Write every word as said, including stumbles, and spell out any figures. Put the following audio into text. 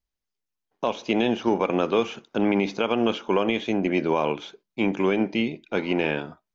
Els tinents governadors administraven les colònies individuals, incloent-hi a Guinea.